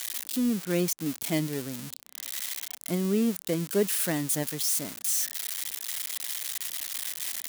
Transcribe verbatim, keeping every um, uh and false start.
He embraced me tenderly, and we've been good friends ever since.